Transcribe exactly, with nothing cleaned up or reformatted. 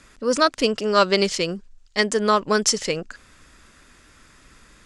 He was not thinking of anything, and did not want to think.